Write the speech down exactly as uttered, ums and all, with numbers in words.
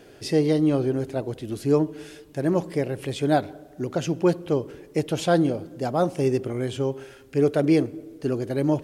Seis años de nuestra Constitución tenemos que reflexionar lo que ha supuesto estos años de avance y de progreso, pero también de lo que tenemos